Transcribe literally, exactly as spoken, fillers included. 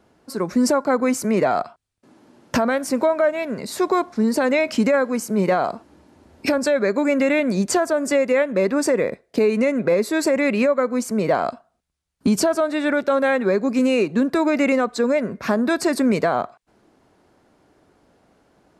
것으로 분석하고 있습니다. 다만 증권가는 수급 분산을 기대하고 있습니다. 현재 외국인들은 이 차 전지에 대한 매도세를, 개인은 매수세를 이어가고 있습니다. 이 차 전지주를 떠난 외국인이 눈독을 들인 업종은 반도체주입니다.